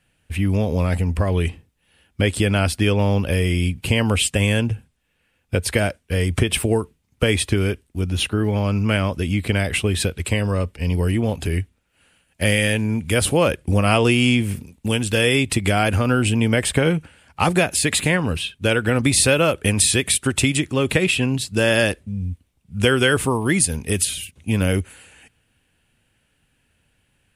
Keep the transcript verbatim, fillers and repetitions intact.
If you want one, I can probably make you a nice deal on a camera stand that's got a pitchfork base to it with the screw-on mount that you can actually set the camera up anywhere you want to. And guess what? When I leave Wednesday to guide hunters in New Mexico, I've got six cameras that are going to be set up in six strategic locations that they're there for a reason. It's, you know,